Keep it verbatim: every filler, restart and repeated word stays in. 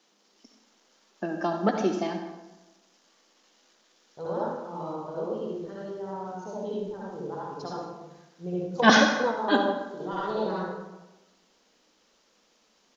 Ừ, còn Bích thì sao? Tớ, ờ, tớ thì hay ờ, xem phim theo thể loại của chồng. Mình không thích ờ, thể loại nhẹ nhàng.